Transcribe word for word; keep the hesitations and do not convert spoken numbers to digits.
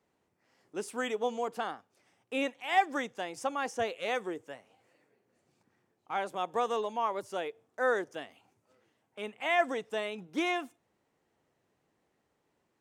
Let's read it one more time. In everything. Somebody say everything. All right, as my brother Lamar would say, everything. In everything, give